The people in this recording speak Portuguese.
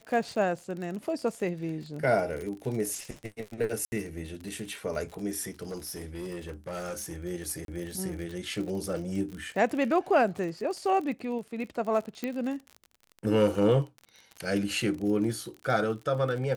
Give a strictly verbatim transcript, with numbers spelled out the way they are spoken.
cachaça, né? Não foi só cerveja. Cara, eu comecei na cerveja, deixa eu te falar. E comecei tomando cerveja, pá, cerveja, cerveja, hum. cerveja. Aí chegou uns amigos. É, tu bebeu quantas? Eu soube que o Felipe tava lá contigo, né? Aham. Uhum. Aí ele chegou nisso. Cara, eu tava na minha